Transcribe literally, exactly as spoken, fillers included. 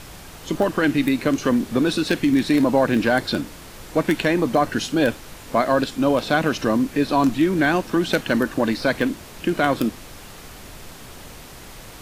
Support for M P B comes from the Mississippi Museum of Art in Jackson. What Became of Doctor Smith by artist Noah Satterstrom is on view now through September twenty-second, two thousand.